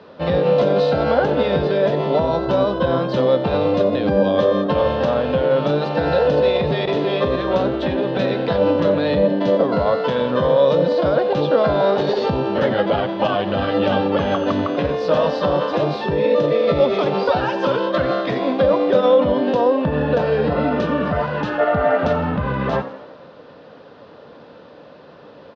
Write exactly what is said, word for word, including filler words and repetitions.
In the summer music wall fell down, so I built a new one. From my nervous tendencies, what you've become from me. Rock and roll is out of control. Bring her back by nine, young man. It's all salt and sweet. Oh, fast as drinking milk out of Monday.